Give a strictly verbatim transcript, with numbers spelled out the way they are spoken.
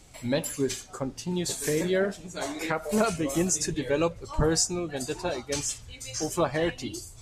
Met with continuous failure, Kepler begins to develop a personal vendetta against O'Flaherty.